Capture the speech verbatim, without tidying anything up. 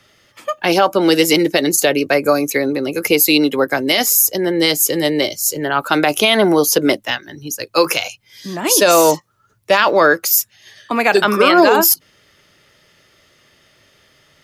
I help him with his independent study by going through and being like, okay, so you need to work on this and then this and then this. And then I'll come back in and we'll submit them. And he's like, okay. Nice. So that works. Oh my God, the Amanda. Girls,